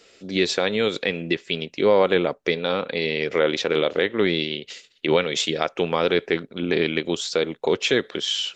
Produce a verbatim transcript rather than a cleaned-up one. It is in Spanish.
diez años, en definitiva vale la pena eh, realizar el arreglo y, y bueno, y si a tu madre te, le, le gusta el coche, pues